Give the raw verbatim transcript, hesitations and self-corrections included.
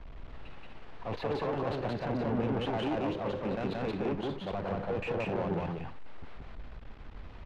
El seu cor descansant del meu rosari als presents caiguts de la carcaixa de Bolonya.